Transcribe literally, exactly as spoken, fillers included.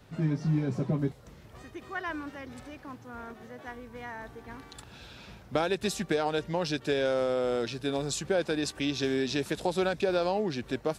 C'était quoi la mentalité quand euh, vous êtes arrivé à Pékin? Bah, elle était super, honnêtement, j'étais euh, j'étais dans un super état d'esprit. J'ai fait trois Olympiades avant où j'étais pas